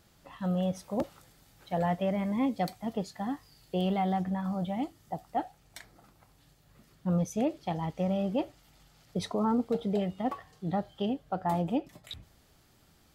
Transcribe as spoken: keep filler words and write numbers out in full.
हमें इसको चलाते रहना है जब तक इसका तेल अलग ना हो जाए, तब तक हम इसे चलाते रहेंगे। इसको हम कुछ देर तक ढक के पकाएंगे।